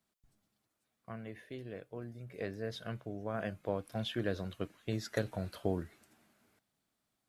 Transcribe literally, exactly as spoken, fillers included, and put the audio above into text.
En effet, les holdings exercent un pouvoir important sur les entreprises qu'elles contrôlent.